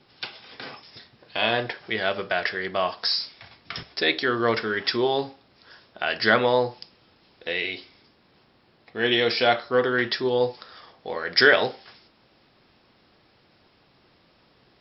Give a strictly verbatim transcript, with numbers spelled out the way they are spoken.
And we have a battery box. Take your rotary tool, a Dremel, a Radio Shack rotary tool, or a drill,